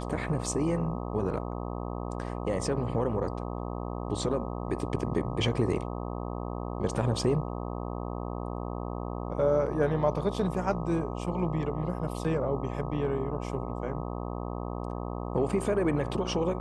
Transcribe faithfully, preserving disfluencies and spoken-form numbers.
مرتاح نفسيا ولا لا. يعني سيبك من حوار المرتب، بص لها بت- بت- بشكل تاني، مرتاح نفسيا. آه يعني ما اعتقدش ان في حد شغله بير- مريح نفسيا او بيحب ير- يروح شغله، فاهم؟ هو في فرق بين انك تروح شغلك